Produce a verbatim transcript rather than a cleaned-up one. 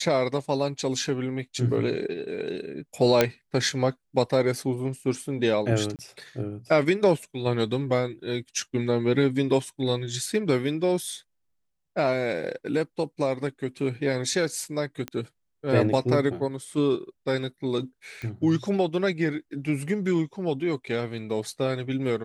dışarıda falan çalışabilmek Hı için hı. böyle e, kolay taşımak, bataryası uzun sürsün diye almıştım. Evet, evet. Ya Windows kullanıyordum ben e, küçüklüğümden beri Windows kullanıcısıyım da Windows e, laptoplarda kötü yani şey açısından kötü. E, Dayanıklılık batarya mı? konusu, dayanıklılık. Hı hı. Uyku moduna gir, düzgün bir uyku modu yok ya Windows'ta hani bilmiyorum.